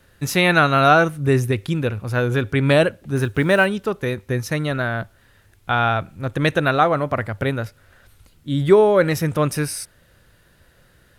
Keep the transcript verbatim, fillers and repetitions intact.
enseñan a nadar desde kinder. O sea, desde el primer, desde el primer añito te, te enseñan a, a... No te meten al agua, ¿no? Para que aprendas. Y yo en ese entonces...